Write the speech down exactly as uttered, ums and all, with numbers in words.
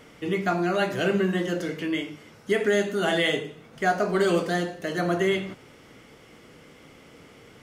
यांनी कामगाराला घर मिळण्याच्या दृष्टीने जे प्रयत्न झाले आहेत की आता पुढे होत आहेत त्याच्यामध्ये